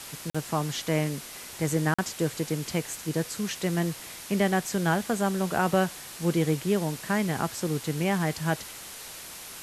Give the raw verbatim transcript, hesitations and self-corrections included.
Reform stellen. Der Senat dürfte dem Text wieder zustimmen. In der Nationalversammlung aber, wo die Regierung keine absolute Mehrheit hat,